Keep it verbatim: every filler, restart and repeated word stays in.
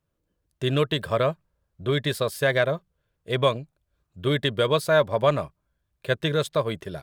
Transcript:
ତିନୋଟି ଘର, ଦୁଇଟି ଶସ୍ୟାଗାର ଏବଂ ଦୁଇଟି ବ୍ୟବସାୟ ଭବନ କ୍ଷତିଗ୍ରସ୍ତ ହୋଇଥିଲା ।